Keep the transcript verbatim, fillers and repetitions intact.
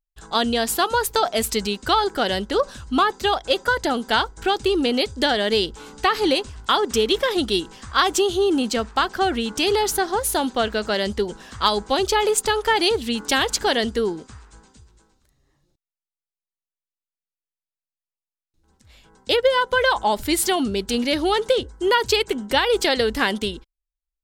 अन्य समस्त STD call करंतु मात्र एक टंका प्रति मिनिट दर रे। ताहेले आउ डेरी कहीं आज ही निज पाख रिटेलर सह संपर्क करंतु आउ पैंतालीस टंका रे रिचार्ज करंतु। एबे आपण ऑफिस रो मीटिंग रे हुअंती नचेत गाड़ी चलाउ थांती